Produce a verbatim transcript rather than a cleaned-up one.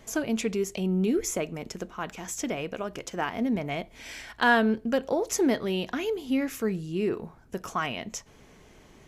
Also introduce a new segment to the podcast today, but I'll get to that in a minute. Um, but ultimately, I am here for you, the client.